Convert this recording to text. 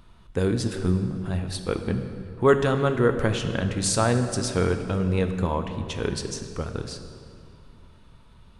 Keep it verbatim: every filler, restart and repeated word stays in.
Those of whom I have spoken, who are dumb under oppression and whose silence is heard only of God he chose as his brothers.